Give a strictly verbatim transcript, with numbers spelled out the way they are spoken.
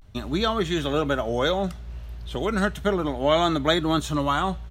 We always use a little bit of oil, so it wouldn't hurt to put a little oil on the blade once in a while.